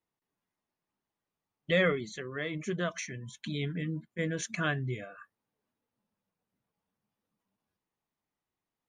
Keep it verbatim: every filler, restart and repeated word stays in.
There is a reintroduction scheme in Fennoscandia.